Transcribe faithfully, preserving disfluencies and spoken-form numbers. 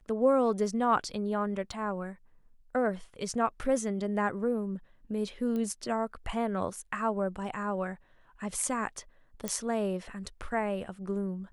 The world is not in yonder tower. Earth is not prisoned in that room, mid whose dark panels, hour by hour, I've sat, the slave and prey of gloom.